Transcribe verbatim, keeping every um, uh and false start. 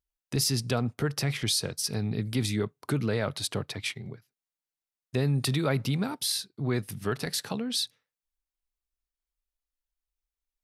This is done per texture sets, and it gives you a good layout to start texturing with. Then to do I D maps with vertex colors,